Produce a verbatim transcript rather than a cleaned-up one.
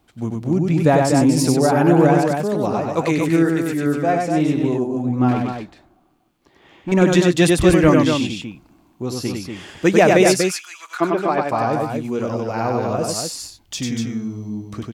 would, would be vaccinated, so we're, I know we're asking for a lot. Okay, if you're, if you're vaccinated, we'll, we might. You know, just, just put it on the sheet. We'll see. But yeah, basically, you come to five five, you would allow us to put